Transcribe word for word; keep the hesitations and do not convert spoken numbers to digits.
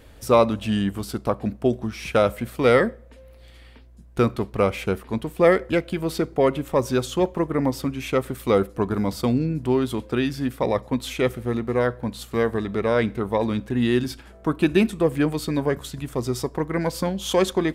De você tá com pouco chaff e flare, tanto para chaff quanto flare, e aqui você pode fazer a sua programação de chaff e flare, programação um, dois ou três, e falar quantos chaff vai liberar, quantos flare vai liberar, intervalo entre eles, porque dentro do avião você não vai conseguir fazer essa programação, só escolher